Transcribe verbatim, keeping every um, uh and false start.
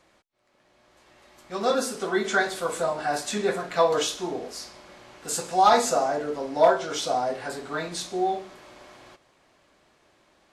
You'll notice that the retransfer film has two different color spools. The supply side, or the larger side, has a green spool,